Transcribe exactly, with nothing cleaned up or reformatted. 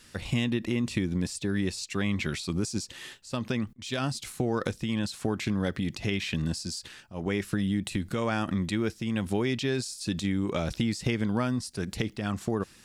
are handed into the mysterious stranger. So this is something just for Athena's fortune reputation. This is a way for you to go out and do Athena voyages, to do uh, Thieves Haven runs, to take down Fort